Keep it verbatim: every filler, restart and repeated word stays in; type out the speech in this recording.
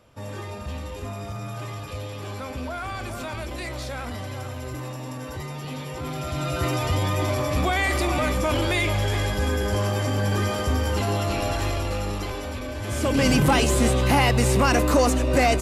So many vices, habits, mine of course, bad